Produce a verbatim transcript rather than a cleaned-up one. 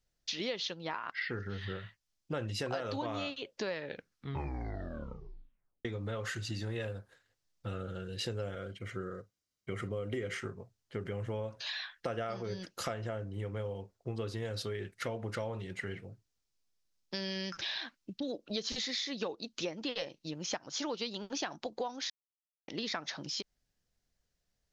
职业生涯。是是是，那你现在的话，多捏对，嗯，这个没有实习经验，呃，现在就是有什么劣势吗？就是比方说，大家会看一下你有没有工作经验，所以招不招你这种。嗯，不，也其实是有一点点影响。其实我觉得影响不光是简历上呈现。